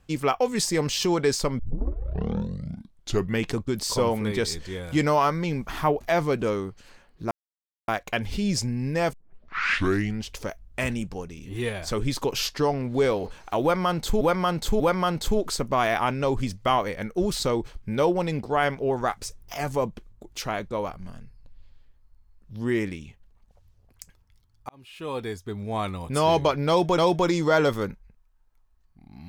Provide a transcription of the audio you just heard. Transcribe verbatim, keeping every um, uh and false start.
like obviously I'm sure there's some to make a good song and just yeah. you know what I mean. However though, like, like and he's never changed for anybody. Yeah. So he's got strong will. And when man talk, when man talk, when man talks about it, I know he's about it. And also, no one in grime or raps ever try to go at man. Really. I'm sure there's been one or no, two. No, but nobody, nobody relevant.